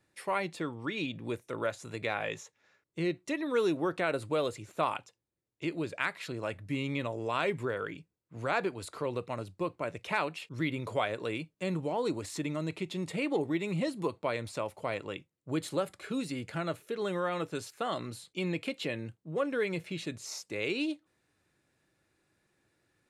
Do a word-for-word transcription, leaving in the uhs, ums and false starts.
tried to read with the rest of the guys. It didn't really work out as well as he thought. It was actually like being in a library. Rabbit was curled up on his book by the couch, reading quietly, and Wally was sitting on the kitchen table reading his book by himself quietly, which left Koozie kind of fiddling around with his thumbs in the kitchen, wondering if he should stay?